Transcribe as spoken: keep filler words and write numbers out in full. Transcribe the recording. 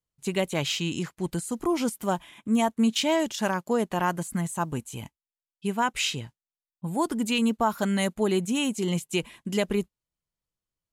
Тяготящие их путы супружества не отмечают широко это радостное событие. И вообще, вот где непаханное поле деятельности для пред...